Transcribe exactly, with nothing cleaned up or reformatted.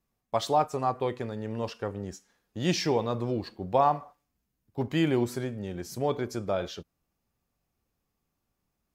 Пошла цена токена немножко вниз. Еще на двушку, бам, купили, усреднились. Смотрите дальше.